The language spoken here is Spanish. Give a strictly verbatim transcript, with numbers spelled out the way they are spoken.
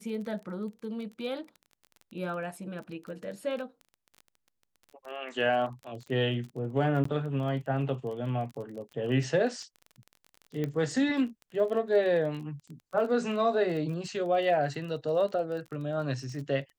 sienta el producto en mi piel y ahora sí me aplico el tercero. Mm, Ya, ok, pues bueno, entonces no hay tanto problema por lo que dices. Y pues sí, yo creo que mm, tal vez no de inicio vaya haciendo todo, tal vez primero necesite